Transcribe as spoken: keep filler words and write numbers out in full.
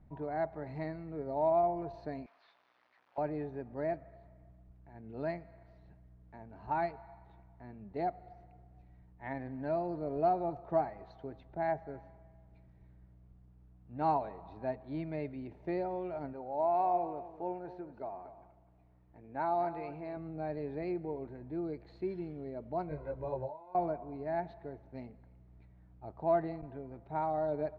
to apprehend with all the saints what is the breadth and length and height and depth, and to know the love of Christ, which passeth knowledge, that ye may be filled unto all the fullness of God. And now unto him that is able to do exceedingly abundant above all that we ask or think, according to the power that